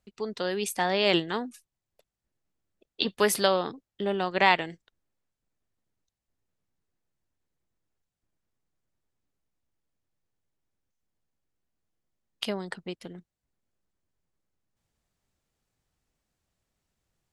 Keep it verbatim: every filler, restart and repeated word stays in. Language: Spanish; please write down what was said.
el punto de vista de él, ¿no? Y pues lo, lo lograron. Qué buen capítulo.